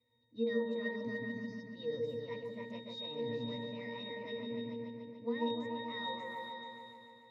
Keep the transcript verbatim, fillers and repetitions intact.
You know, drug abuse, sex addiction, was there anything? What else